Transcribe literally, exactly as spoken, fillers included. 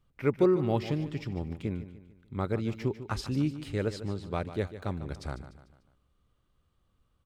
Triple motion تہِ چھُ مُمکِن، مگر یہِ چھُ اصلی کھیلَس منٛز واریٛاہ کم گژھَان۔